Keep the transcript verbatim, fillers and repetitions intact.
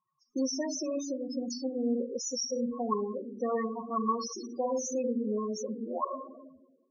The association continued assisting Poland during her most devastating years of war.